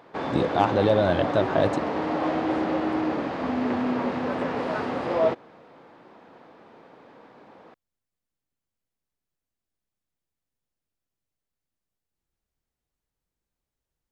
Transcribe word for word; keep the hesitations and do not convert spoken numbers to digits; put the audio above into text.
دي احلى لعبه انا لعبتها في حياتي.